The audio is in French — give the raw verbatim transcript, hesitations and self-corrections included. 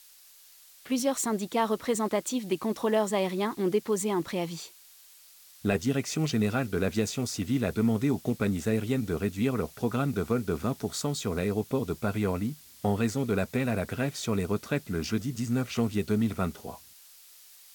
Plusieurs syndicats représentatifs des contrôleurs aériens ont déposé un préavis. La Direction générale de l'aviation civile a demandé aux compagnies aériennes de réduire leur programme de vol de vingt pour cent sur l'aéroport de Paris-Orly, en raison de l'appel à la grève sur les retraites le jeudi dix-neuf janvier deux mille vingt-trois.